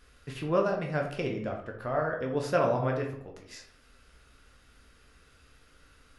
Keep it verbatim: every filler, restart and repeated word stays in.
If you will let me have Katie, Doctor Carr, it will settle all my difficulties.